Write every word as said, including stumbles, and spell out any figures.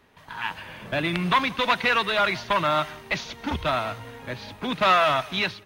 El indómito vaquero de Arizona esputa, esputa y esputa.